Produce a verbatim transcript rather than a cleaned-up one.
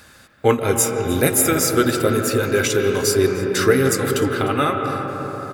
Und als letztes würde ich dann jetzt hier an der Stelle noch sehen Trails of Tucana.